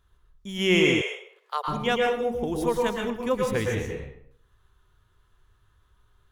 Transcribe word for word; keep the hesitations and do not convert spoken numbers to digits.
ইয়ে, আপুনি আকৌ মোৰ শৌচৰ চেম্পুল কিয় বিচাৰিছে?